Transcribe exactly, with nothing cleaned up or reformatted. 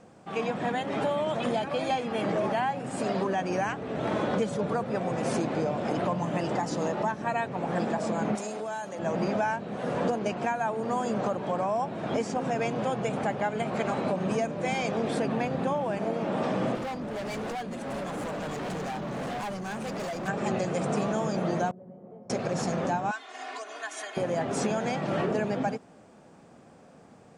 Aquellos eventos y aquella identidad y singularidad de su propio municipio, como es el caso de Pájara, como es el caso de Antigua, de La Oliva, donde cada uno incorporó esos eventos destacables que nos convierte en un segmento o en un complemento al destino Fuerteventura. Además de que la imagen del destino indudablemente se presentaba con una serie de acciones, pero me parece